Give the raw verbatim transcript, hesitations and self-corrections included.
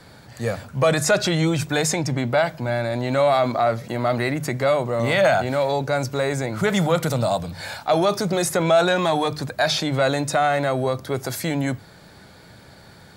Yeah. But it's such a huge blessing to be back, man. And you know, I'm, I've, you know, I'm ready to go, bro. Yeah. You know, all guns blazing. Who have you worked with on the album? I worked with Mister Mullum, I worked with Ashley Valentine, I worked with a few new